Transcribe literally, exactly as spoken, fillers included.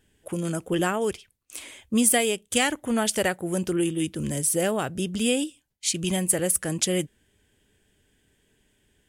cunună cu lauri? Miza e chiar cunoașterea cuvântului lui Dumnezeu, a Bibliei, și bineînțeles că în cele